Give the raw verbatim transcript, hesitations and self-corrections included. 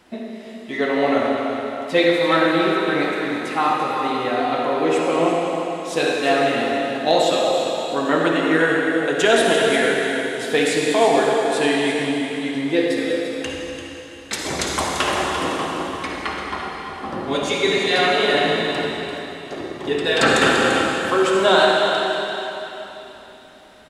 You're going to want to take it from underneath, bring it through the top of the uh, upper wishbone, set it down in. Also, remember that your adjustment here is facing forward so you can, you can get to it. Once you get it down in, get that first nut